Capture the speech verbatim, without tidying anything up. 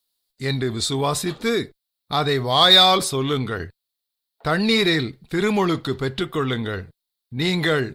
என்று விசுவாசித்து அதை வாயால் சொல்லுங்கள். தண்ணீரில் திருமுழுக்கு பெற்றுக்கொள்ளுங்கள். நீங்கள்